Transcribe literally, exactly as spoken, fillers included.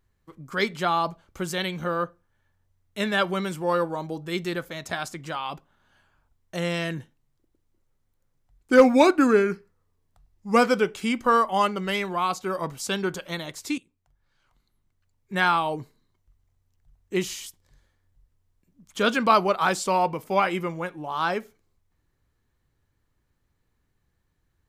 great job presenting her in that Women's Royal Rumble. They did a fantastic job. And they're wondering whether to keep her on the main roster or send her to N X T. Now, is judging by what I saw before I even went live,